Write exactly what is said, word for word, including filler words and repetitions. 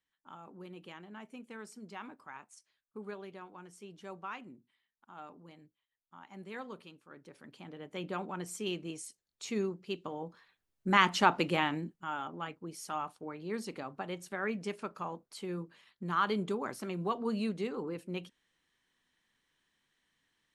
uh, win again. And I think there are some Democrats who really don't want to see Joe Biden uh, win. Uh, and they're looking for a different candidate. They don't want to see these two people match up again uh, like we saw four years ago. But it's very difficult to not endorse. I mean, what will you do if Nikki